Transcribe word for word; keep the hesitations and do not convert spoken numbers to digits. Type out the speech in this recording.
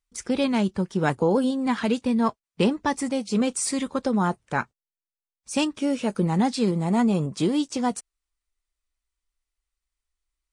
作れないときは強引な張り手の連発で自滅することもあった。せんきゅうひゃくななじゅうななねんじゅういちがつ